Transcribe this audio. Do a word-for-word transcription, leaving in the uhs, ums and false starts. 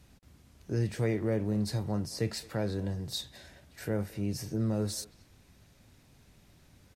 The Detroit Red Wings have won six President's Trophies, the most